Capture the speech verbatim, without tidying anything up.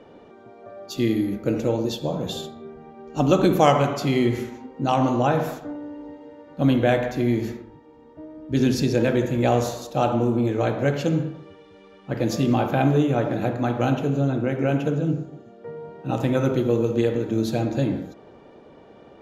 to control this virus. I'm looking forward to normal life, coming back to businesses and everything else start moving in the right direction. I can see my family, I can hug my grandchildren and great-grandchildren, and I think other people will be able to do the same thing.